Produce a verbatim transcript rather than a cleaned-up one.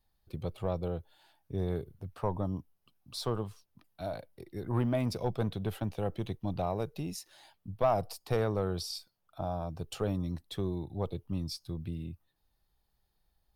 but rather uh, the program sort of uh, remains open to different therapeutic modalities, but tailors uh, the training to what it means to be